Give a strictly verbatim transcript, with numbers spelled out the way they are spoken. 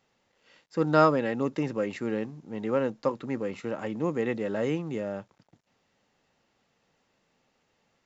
So now when I know things about insurance, when they want to talk to me about insurance, I know whether they're lying, they're